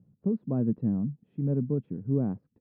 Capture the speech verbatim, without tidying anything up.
Close by the town, she met a butcher, who asked,